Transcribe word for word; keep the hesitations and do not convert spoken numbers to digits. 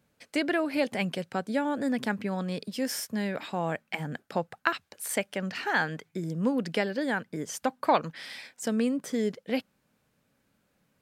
Det beror helt enkelt på att jag, Nina Campioni, just nu har en pop-up second hand i Modgallerian i Stockholm. Så min tid räcker